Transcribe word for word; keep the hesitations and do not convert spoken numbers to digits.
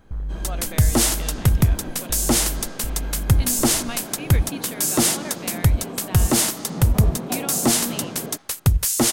Waterbear is good. I think I would put it. And my favorite feature about Waterbear is that you don't only